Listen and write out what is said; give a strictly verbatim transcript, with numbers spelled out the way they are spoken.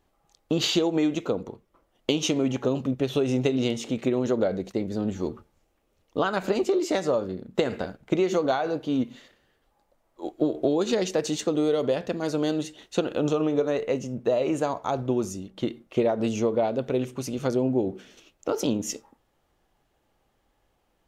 encher o meio de campo. Enche o meio de campo em pessoas inteligentes que criam jogada, que tem visão de jogo. Lá na frente ele se resolve. Tenta. Cria jogada que... Hoje a estatística do Yuri Alberto é mais ou menos, se eu não, se eu não me engano, é de dez a doze que, criadas de jogada para ele conseguir fazer um gol. Então assim, se...